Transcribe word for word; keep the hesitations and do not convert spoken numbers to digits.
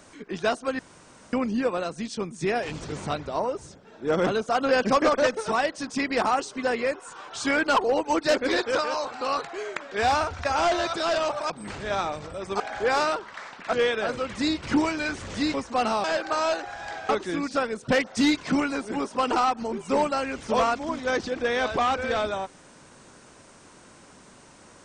Ich lasse mal die Diskussion hier, weil das sieht schon sehr interessant aus. Ja, alles andere, da kommt noch der zweite T B H-Spieler jetzt. Schön nach oben und der dritte auch noch. Ja, alle drei auf ab. Ja, also, ja, also die Coolness, die muss man haben. Einmal absoluter Respekt, die Coolness muss man haben, um so lange zu warten. Und gleich hinterher Party, Alter.